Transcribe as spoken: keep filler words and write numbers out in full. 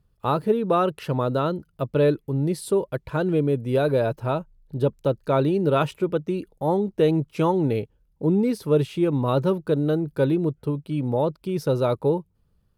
आखिरी बार क्षमादान अप्रैल उन्नीस सौ अट्ठानवे में दिया गया था जब तत्कालीन राष्ट्रपति ओंग तेंग च्योंग ने उन्नीस वर्षीय माधव कन्नन कलीमुथु की मौत की सजा को